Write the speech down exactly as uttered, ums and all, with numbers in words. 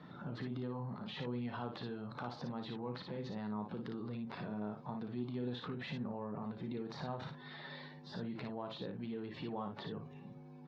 a video showing you how to customize your workspace, and I'll put the link uh, on the video description or on the video itself, so you can watch that video if you want to.